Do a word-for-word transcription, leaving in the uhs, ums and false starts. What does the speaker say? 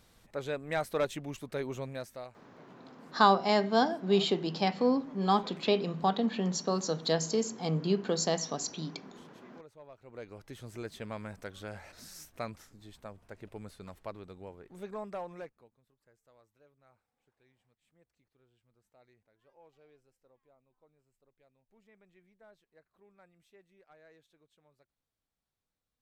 Także miasto Racibórz, tutaj Urząd Miasta. However, we should be careful not to trade important principles of justice and due process for speed. Bolesława Chrobrego, tysiąclecie mamy, także stąd gdzieś tam takie pomysły nam wpadły do głowy. Wygląda on lekko, konstrukcja jest cała z drewna, przykleiliśmy śmietki, które żeśmy dostali, także orzeł jest ze steropianu, koniec ze steropianu. Później będzie widać, jak król na nim siedzi, a ja jeszcze go trzymam za...